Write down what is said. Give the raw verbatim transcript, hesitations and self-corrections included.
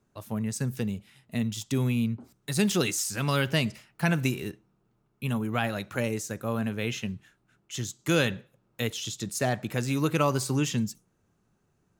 California Symphony, and just doing essentially similar things. Kind of the, you know, we write like praise, like, oh, innovation, which is good. It's just, it's sad because you look at all the solutions,